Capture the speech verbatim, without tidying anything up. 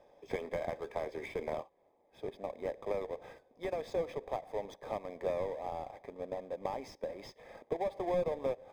thing that advertisers should know. So it's not yet global. You know, social platforms come and go. Uh, I can remember MySpace. But what's the word on the